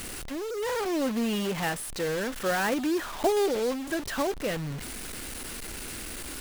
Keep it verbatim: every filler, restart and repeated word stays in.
I know thee, Hester, for I behold the token.